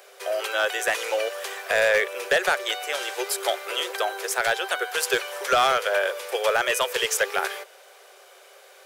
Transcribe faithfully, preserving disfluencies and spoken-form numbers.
On a des animaux, euh, une belle variété au niveau du contenu, donc ça rajoute un peu plus de couleur euh, pour la maison Félix Leclerc.